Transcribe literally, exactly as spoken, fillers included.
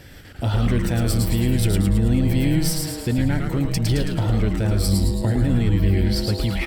a hundred thousand views or a million views, then you're not going to get a hundred thousand or a million views. Like, you